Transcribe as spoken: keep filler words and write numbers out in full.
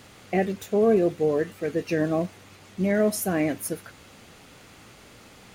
Editorial board for the journal "Neuroscience of